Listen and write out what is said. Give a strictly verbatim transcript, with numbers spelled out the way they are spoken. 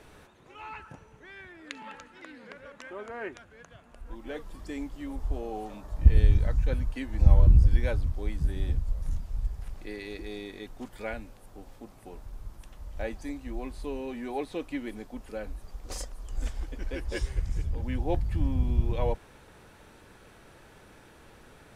Okay. We would like to thank you for uh, actually giving our Mzilikazi boys a, a, a, a good run of football. I think you also you also given a good run. We hope to our